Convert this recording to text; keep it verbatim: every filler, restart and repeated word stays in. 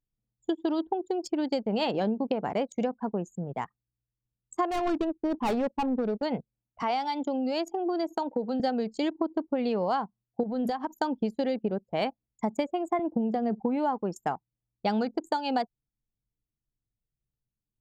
수술 후 통증 치료제 등의 연구 개발에 주력하고 있습니다. 삼양홀딩스 바이오팜 그룹은 다양한 종류의 생분해성 고분자 물질 포트폴리오와 고분자 합성 기술을 비롯해 자체 생산 공장을 보유하고 있어 약물 특성에 맞